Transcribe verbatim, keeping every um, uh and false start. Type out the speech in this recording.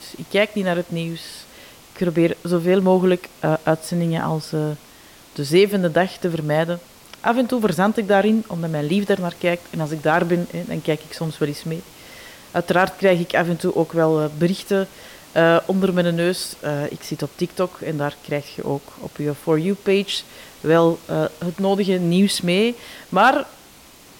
Ik kijk niet naar het nieuws. Ik probeer zoveel mogelijk uh, uitzendingen als uh, de zevende dag te vermijden. Af en toe verzand ik daarin, omdat mijn lief daar naar kijkt. En als ik daar ben, hè, dan kijk ik soms wel eens mee. Uiteraard krijg ik af en toe ook wel uh, berichten uh, onder mijn neus. Uh, ik zit op TikTok en daar krijg je ook op je For You-page wel uh, het nodige nieuws mee. Maar